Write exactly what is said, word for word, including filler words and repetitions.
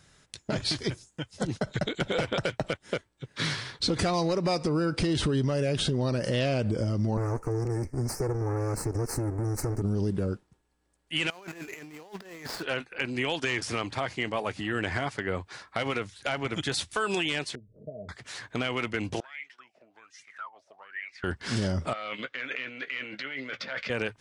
I see. So, Colin, what about the rare case where you might actually want to add uh, more alkalinity instead of more acid? Let's say you're doing something really dark. You know, in, in the old days, uh, in the old days that I'm talking about, like a year and a half ago, I would have, I would have just firmly answered, and I would have been blindly convinced that that was the right answer. Yeah. Um, and in in doing the tech edit